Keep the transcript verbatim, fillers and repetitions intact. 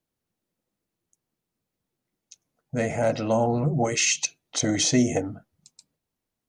They had long wished to see him.